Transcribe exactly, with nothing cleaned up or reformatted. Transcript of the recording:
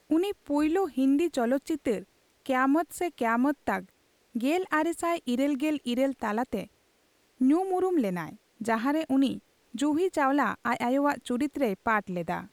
ᱩᱱᱤ ᱯᱩᱭᱞᱩ ᱦᱤᱱᱫᱤ ᱪᱚᱞᱚᱛᱪᱤᱛᱟᱹᱨ ᱠᱮᱭᱟᱢᱚᱛ ᱥᱮ ᱠᱮᱭᱟᱢᱚᱛ ᱛᱚᱠ ᱜᱮᱞᱟᱨᱮᱥᱟᱭ ᱤᱨᱟᱹᱞᱜᱮᱞ ᱤᱨᱟᱹᱞ ᱛᱟᱞᱟᱛᱮ ᱧᱩᱢᱩᱨᱩᱢ ᱞᱮᱱᱟᱭ, ᱡᱟᱦᱟᱸᱨᱮ ᱩᱱᱤ ᱡᱩᱦᱤ ᱪᱟᱣᱞᱟ ᱟᱡ ᱟᱭᱳᱣᱟᱜ ᱪᱩᱨᱤᱛ ᱨᱮᱭ ᱯᱟᱴᱷ ᱞᱮᱫᱟ ᱾